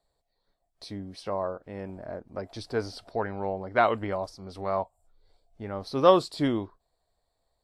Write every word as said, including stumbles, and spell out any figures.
to star in, at, like, just as a supporting role. Like, that would be awesome as well. You know, so those two